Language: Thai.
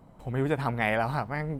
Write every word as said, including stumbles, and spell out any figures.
ผมไม่รู้จะทำไงแล้วครับแม่ง